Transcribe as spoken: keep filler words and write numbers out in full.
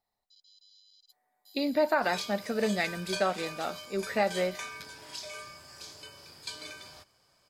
Un peth arall mae'r cyfryngau'n ymddiddori ynddo yw crefydd.